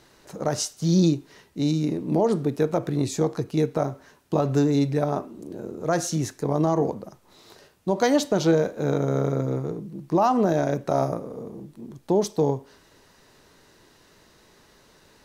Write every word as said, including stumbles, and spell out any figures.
расти. И, может быть, это принесет какие-то плоды и для российского народа. Но, конечно же, главное это то, что